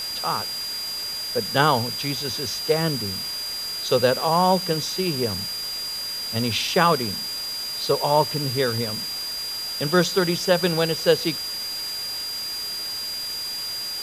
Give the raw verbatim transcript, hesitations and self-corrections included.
taught. But now Jesus is standing so that all can see him. And he's shouting so all can hear him. In verse thirty-seven, when it says he